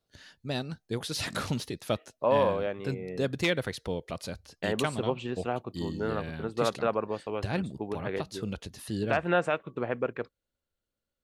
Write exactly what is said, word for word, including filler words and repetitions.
Men det är också så här konstigt för att oh, eh, يعني... den debuterade faktiskt på plats ett i يعني Kanada och i eh, Tyskland. Däremot bara plats hundratrettiofyra. تعرف ان انا ساعات كنت بحب اركب